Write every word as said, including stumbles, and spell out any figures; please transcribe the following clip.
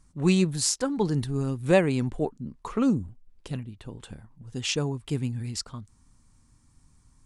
"We've stumbled into a very important clue," Kennedy told her, with a show of giving her his confidence.